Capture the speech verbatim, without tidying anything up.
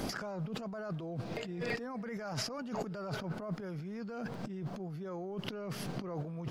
os caras do trabalhador, que tem a obrigação de cuidar da sua própria vida e, por via outra, por algum motivo,